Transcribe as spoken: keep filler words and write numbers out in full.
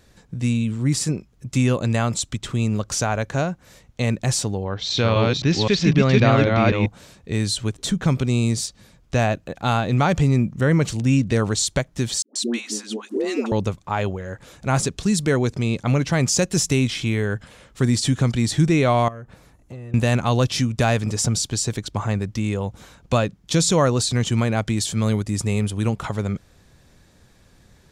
the recent deal announced between Luxottica and Essilor. So uh, this fifty billion dollars deal is with two companies that, uh, in my opinion, very much lead their respective spaces within the world of eyewear. And I said, please bear with me. I'm going to try and set the stage here for these two companies, who they are, and then I'll let you dive into some specifics behind the deal. But just so our listeners who might not be as familiar with these names, we don't cover them